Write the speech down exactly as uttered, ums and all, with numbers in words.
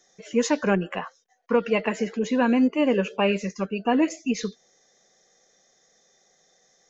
infecciosa crónica, propia casi exclusivamente de los países tropicales y subtropicales.